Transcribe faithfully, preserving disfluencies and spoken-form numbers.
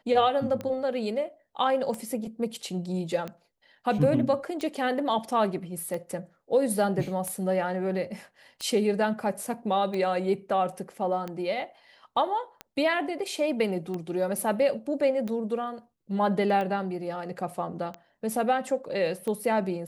Yarın da bunları yine aynı ofise gitmek için giyeceğim. Ha böyle bakınca kendimi aptal gibi hissettim. O yüzden dedim aslında yani böyle şehirden kaçsak mı abi ya yetti artık falan diye. Ama bir yerde de şey beni durduruyor. Mesela be- bu beni durduran maddelerden biri yani kafamda. Mesela ben çok e, sosyal bir